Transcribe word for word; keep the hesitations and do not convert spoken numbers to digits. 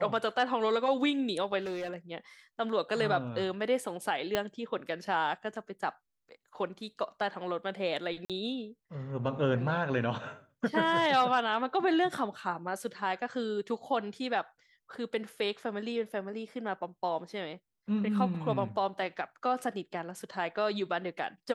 ออกมาจากใต้ท้องรถแล้วก็วิ่งหนีออกไปเลยอะไรเงี้ยตำรวจก็เลยแบบเออไม่ได้สงสัยเรื่องที่ขนกัญชาก็จะไปจับคนที่เกาะใต้ท้องรถมาแทนอะไรนี้เออบังเอิญมากเลยเนาะใช่เอามานะมันก็เป็นเรื่องขำๆมาสุดท้ายก็คือทุกคนที่แบบคือเป็นเฟกแฟมิลี่เป็นแฟมิลี่ขึ้นมาปลอมๆใช่ไหมเป็นครอบครัวปลอมๆแต่กับก็สนิทกันแล้วสุดท้ายก็อยู่บ้านเดียวกันจ